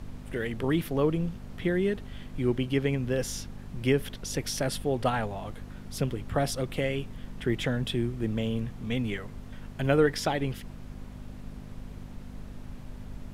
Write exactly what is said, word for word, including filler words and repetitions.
After a brief loading period, you will be given this gift successful dialog. Simply press OK to return to the main menu. Another exciting